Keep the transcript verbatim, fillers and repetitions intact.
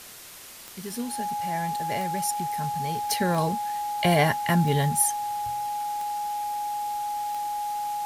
It is also the parent of air rescue company Tyrol Air Ambulance.